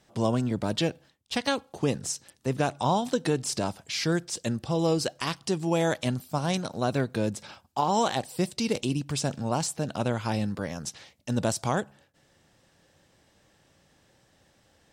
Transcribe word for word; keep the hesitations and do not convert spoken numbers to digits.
Blowing your budget? Check out Quince. They've got all the good stuff, shirts and polos, activewear, and fine leather goods, all at fifty to eighty percent less than other high-end brands. And the best part?